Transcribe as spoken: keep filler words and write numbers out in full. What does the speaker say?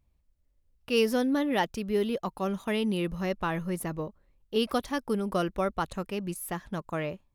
কেইজনমান ৰাতি বিয়লি অকলশৰে নিৰ্ভয়ে পাৰ হৈ যাব এই কথা কোনো গল্পৰ পাঠকে বিশ্বাস নকৰে